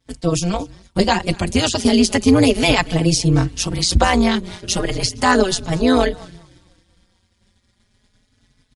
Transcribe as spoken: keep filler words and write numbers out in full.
¿no? Oiga, el Partido Socialista tiene una idea clarísima sobre España, sobre el Estado español.